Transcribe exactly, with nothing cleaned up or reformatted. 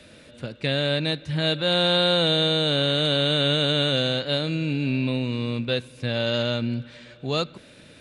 فكانت هباء منبثا.